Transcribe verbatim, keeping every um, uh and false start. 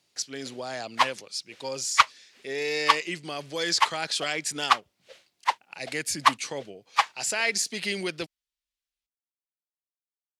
explains why I'm nervous. Because uh, if my voice cracks right now, I get into trouble. Aside speaking with the